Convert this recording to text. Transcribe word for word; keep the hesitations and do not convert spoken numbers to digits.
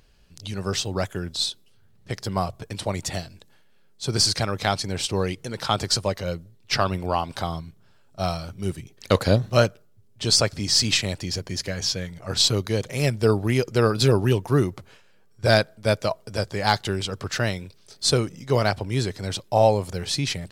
Universal Records picked him up in twenty ten. So this is kind of recounting their story in the context of like a charming rom-com uh, movie. Okay. But just like these sea shanties that these guys sing are so good, and they're real. They're, they're a real group that that the that the actors are portraying. So you go on Apple Music and there's all of their sea shanties.